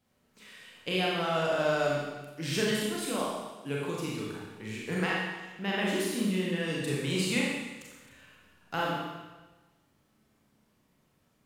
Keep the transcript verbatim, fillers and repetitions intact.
Et euh, euh, je ne suis pas sur le côté de je, mais, mais juste une, une, de mes yeux, euh,